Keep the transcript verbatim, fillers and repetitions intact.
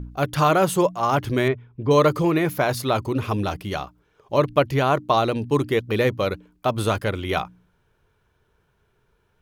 अठारह सौ आठ में गोरखों ने फैसलाकुन हमला किया और पटियार पालमपुर के किले पर कब्जा कर लिया।